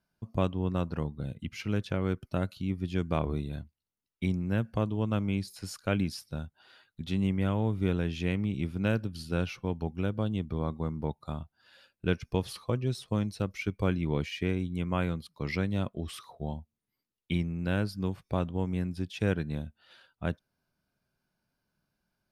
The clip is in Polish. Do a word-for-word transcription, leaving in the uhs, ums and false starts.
padło na drogę i przyleciały ptaki i wydziobały je. Inne padło na miejsce skaliste, gdzie nie miało wiele ziemi i wnet wzeszło, bo gleba nie była głęboka. Lecz po wschodzie słońca przypaliło się i nie mając korzenia uschło. Inne znów padło między ciernie, a